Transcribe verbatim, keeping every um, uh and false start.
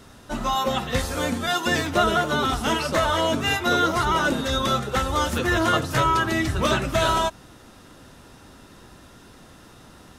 الفرح يشرق بضيفانا اعداد مهل وفد الوصف هبساني